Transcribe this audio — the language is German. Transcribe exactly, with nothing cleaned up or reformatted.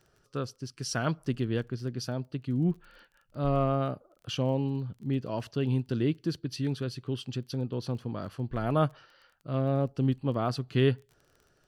dass das gesamte Gewerk, also der gesamte G U, äh, schon mit Aufträgen hinterlegt ist, beziehungsweise Kostenschätzungen da sind vom, vom Planer, äh, damit man weiß, okay,